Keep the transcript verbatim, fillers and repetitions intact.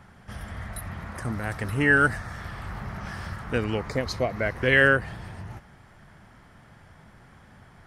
Come back in here. There's a little camp spot back there.